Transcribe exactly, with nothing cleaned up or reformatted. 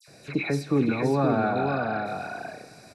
تحسّه اللي هو